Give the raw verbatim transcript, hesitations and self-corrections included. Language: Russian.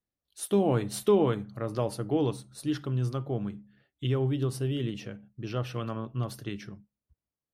«Стой! Стой!» – раздался голос, слишком незнакомый, и я увидел Савельича, бежавшего нам навстречу.